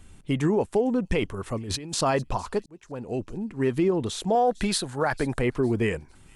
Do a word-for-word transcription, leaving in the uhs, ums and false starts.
He drew a folded paper from his inside pocket, which, when opened, revealed a small piece of wrapping paper within.